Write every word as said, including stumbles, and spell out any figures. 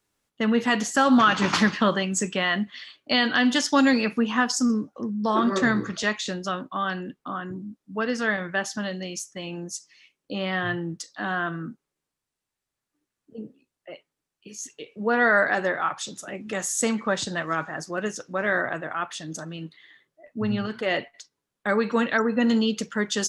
then we've had to sell modular buildings again. And I'm just wondering if we have some long-term projections on, on, on what is our investment in these things. And um, is, what are our other options? I guess same question that Rob has. What is, what are our other options? I mean, when you look at, are we going, are we going to need to purchase